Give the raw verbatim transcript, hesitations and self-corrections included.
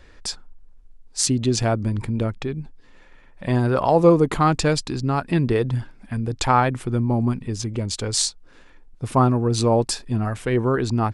Sieges have been conducted, and although the contest is not ended and the tide for the moment is against us, the final result in our favor is not